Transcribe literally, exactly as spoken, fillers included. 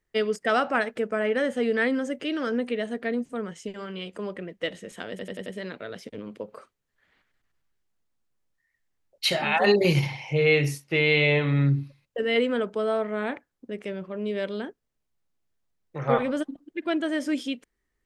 me buscaba para que para ir a desayunar y no sé qué, y nomás me quería sacar información y ahí como que meterse, ¿sabes? En la relación un poco. Chale, este... ceder y me lo puedo ahorrar, de que mejor ni verla. Ajá. Porque pues a fin de cuentas es su hijita